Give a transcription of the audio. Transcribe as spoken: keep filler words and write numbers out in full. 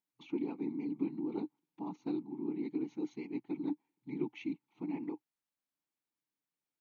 ඔස්ට්‍රේලියාවේ Melbourne නුවර පාසල් ගුරුවරියක ලෙස සේවය කරන නිරුක්ෂි ෆර්නැන්ඩෝ.